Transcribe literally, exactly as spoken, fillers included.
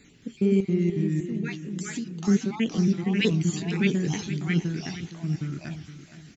is white seat on the right and red seat on the left.